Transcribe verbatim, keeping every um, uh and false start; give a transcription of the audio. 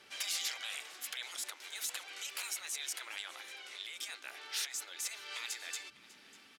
Южный, в Приморском, Невском и Красносельском районах. Легенда шесть ноль семь один один.